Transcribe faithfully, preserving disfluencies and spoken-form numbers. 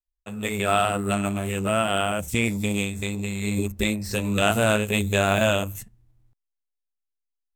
Allora, la sì, sì, sì, sì, penso in gara,